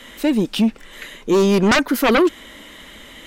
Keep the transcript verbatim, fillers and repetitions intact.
fait vécu. Et Mark Ruffalo,